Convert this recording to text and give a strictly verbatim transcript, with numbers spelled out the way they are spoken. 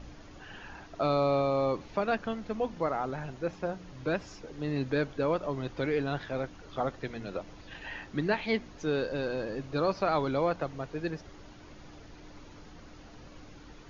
آه فانا كنت مجبر على هندسة بس من الباب دوت او من الطريق اللي انا خرج خرجت منه ده. من ناحية آه، الدراسة او اللي هو طب ما تدرس